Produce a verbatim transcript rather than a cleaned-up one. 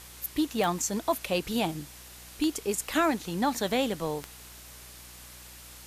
Piet Jansen of K P N. Piet is currently not available.